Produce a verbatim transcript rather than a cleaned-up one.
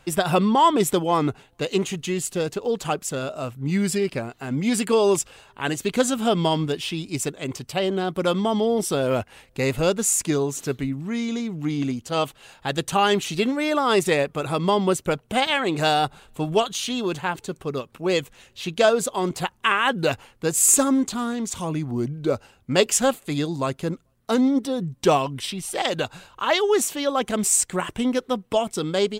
is that her mom is the one that introduced her to all types of, of music and, and musicals. And it's because of her mom that she is an entertainer. But her mom also uh, gave her the skills to be really, really tough. At the time, she didn't realise it, but her mom was preparing her for what she would have to put up with. She goes on to add that sometimes Hollywood makes her feel like an underdog. She said, I always feel like I'm scrapping at the bottom. Maybe